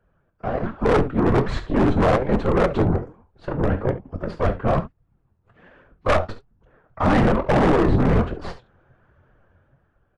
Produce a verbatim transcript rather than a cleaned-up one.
"I hope you will excuse my interrupting," said Michael, with a slight cough, "but I have always noticed